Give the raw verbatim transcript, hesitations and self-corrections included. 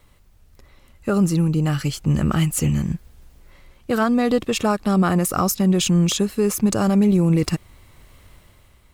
Hören Sie nun die Nachrichten im Einzelnen. Iran meldet Beschlagnahme eines ausländischen Schiffes mit einer Million Liter